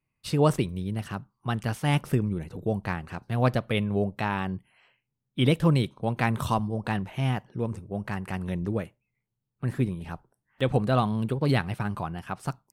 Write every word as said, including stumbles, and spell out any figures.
เชื่อว่าสิ่งนี้นะครับมันจะแทรกซึมอยู่ในทุกวงการครับไม่ว่าจะเป็นวงการอิเล็กทรอนิกส์วงการคอมวงการแพทย์รวมถึงวงการการเงินด้วยมันคืออย่างนี้ครับเดี๋ยวผมจะลองยกตัวอย่างให้ฟังก่อนนะครับสัก